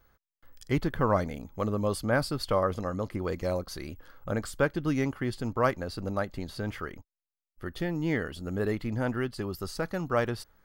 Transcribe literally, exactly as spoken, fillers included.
Eta Carinae, one of the most massive stars in our Milky Way galaxy, unexpectedly increased in brightness in the nineteenth century. For ten years, in the mid eighteen hundreds, it was the second brightest